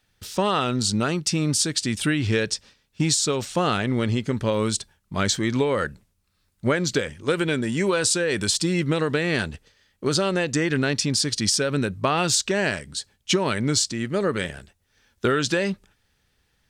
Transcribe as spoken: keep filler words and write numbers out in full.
Fonz nineteen sixty-three hit He's So Fine when he composed My Sweet Lord. Wednesday, Living in the U S A, the Steve Miller Band. It was on that date in nineteen sixty-seven that Boz Scaggs joined the Steve Miller Band. Thursday,